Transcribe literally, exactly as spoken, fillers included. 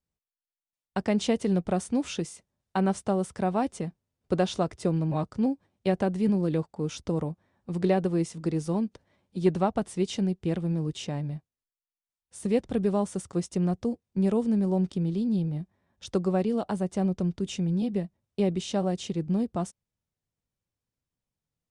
Окончательно проснувшись, она встала с кровати, подошла к темному окну и отодвинула легкую штору, вглядываясь в горизонт, едва подсвеченный первыми лучами. Свет пробивался сквозь темноту неровными ломкими линиями, что говорило о затянутом тучами небе и обещало очередной пас.